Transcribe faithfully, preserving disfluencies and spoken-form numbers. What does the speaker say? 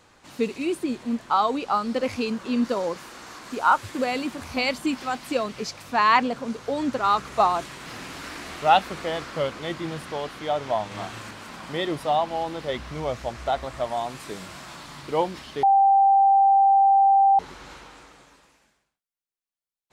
Für unsere und alle anderen Kinder im Dorf. Die aktuelle Verkehrssituation ist gefährlich und untragbar. Schwerverkehr gehört nicht in ein Dorf wie Aarwangen. Wir als Anwohner haben genug vom täglichen Wahnsinn. Darum steht